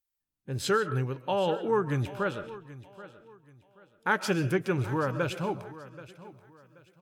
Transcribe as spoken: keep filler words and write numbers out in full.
and certainly with all organs present. Accident victims were our best hope.